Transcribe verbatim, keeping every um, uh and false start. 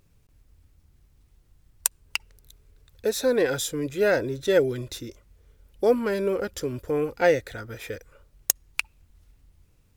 Esiane asomdwoe a Niger wɔ nti, wɔn man no atu mpɔn ayɛ krabɛhwɛ.